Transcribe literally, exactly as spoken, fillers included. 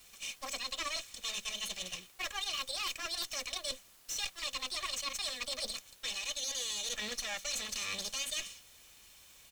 Muchos de los pecados quitan la carga siempre. Bueno, ¿cómo viene la actividad? ¿Cómo viene esto también de ser una alternativa para la ciudad de Rosario en materia política? Bueno, la verdad que viene, viene con mucho esfuerzo, mucha militancia.